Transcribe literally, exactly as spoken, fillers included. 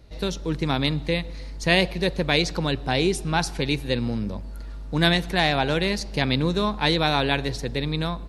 Últimamente se ha descrito este país como el país más feliz del mundo, una mezcla de valores que a menudo ha llevado a hablar de este término